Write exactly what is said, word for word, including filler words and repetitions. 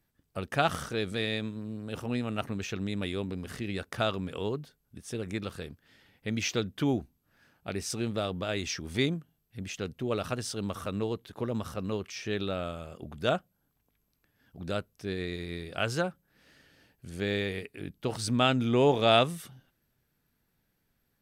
על כך, ואיך אומרים, אנחנו משלמים היום במחיר יקר מאוד. אני רוצה להגיד לכם, הם השתלטו על עשרים וארבעה יישובים, הם השתלטו על אחת עשרה מחנות, כל המחנות של האוגדה, אוגדת אה, עזה, ותוך זמן לא רב,